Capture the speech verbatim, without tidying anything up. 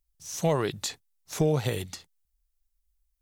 forehead, forehead.